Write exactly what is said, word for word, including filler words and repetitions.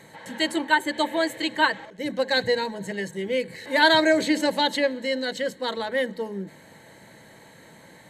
Sunteți un casetofon stricat. Din păcate n-am înțeles nimic, iar am reușit să facem din acest parlament un